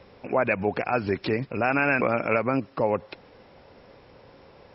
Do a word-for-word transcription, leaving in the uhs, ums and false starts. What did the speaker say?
wada buka arziki ranar rabon kawat